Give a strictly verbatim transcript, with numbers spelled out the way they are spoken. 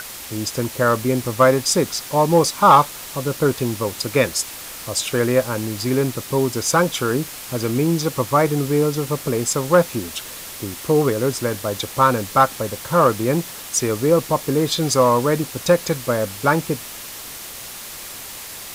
The Eastern Caribbean provided six, almost half of the thirteen votes against. Australia and New Zealand proposed a sanctuary as a means of providing whales with a place of refuge. The pro-whalers, led by Japan and backed by the Caribbean, say whale populations are already protected by a blanket